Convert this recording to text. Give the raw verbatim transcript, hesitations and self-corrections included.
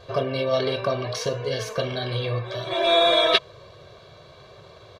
करने वाले का मकसद ऐश करना नहीं होता।